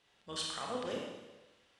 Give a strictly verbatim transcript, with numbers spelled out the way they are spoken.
Most probably.